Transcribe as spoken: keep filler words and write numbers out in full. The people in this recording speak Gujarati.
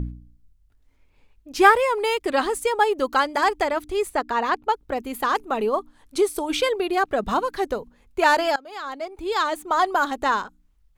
જ્યારે અમને એક રહસ્યમય દુકાનદાર તરફથી સકારાત્મક પ્રતિસાદ મળ્યો, જે સોશિયલ મીડિયા પ્રભાવક હતો, ત્યારે અમે આનંદથી આસમાનમાં હતા.